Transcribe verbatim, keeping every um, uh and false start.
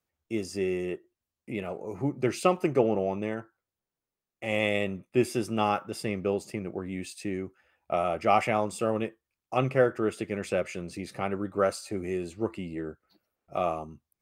Is it, you know, who? There's something going on there, and this is not the same Bills team that we're used to. Uh, Josh Allen's throwing it uncharacteristic interceptions. He's kind of regressed to his rookie year. Um,